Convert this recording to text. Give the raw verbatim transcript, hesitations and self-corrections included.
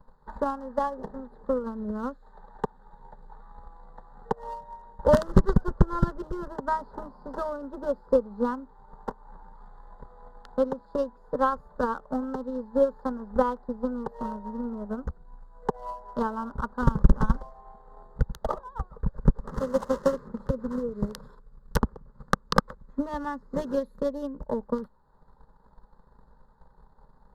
Şu an özel gücümüzü kullanıyoruz. Oyuncu da satın alabiliyoruz. Ben şimdi size oyuncu göstereceğim. Elixir Rasta, onları izliyorsanız, belki izlemiyorsanız bilmiyorum. Yalan atamazsam. Şöyle fotoğraf çekebiliyoruz. Şimdi hemen size göstereyim o kostümü.